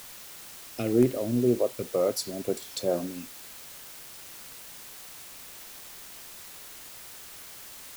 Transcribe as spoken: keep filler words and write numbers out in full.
I read only what the birds wanted to tell me.